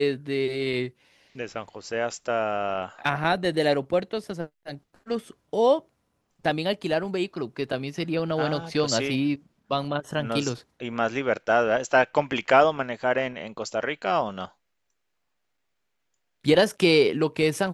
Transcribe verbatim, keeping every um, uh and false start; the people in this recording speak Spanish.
desde, De San José hasta... ajá, desde el aeropuerto hasta San Carlos, o también alquilar un vehículo, que también sería una buena Ah, pues opción, sí, así van más nos... tranquilos. y más libertad, ¿verdad? ¿Está complicado manejar en, en Costa Rica o no? Vieras que lo que es San